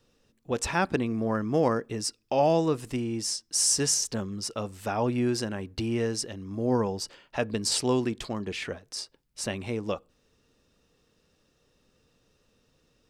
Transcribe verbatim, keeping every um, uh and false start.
What's happening more and more is all of these systems of values and ideas and morals have been slowly torn to shreds, saying, hey, look,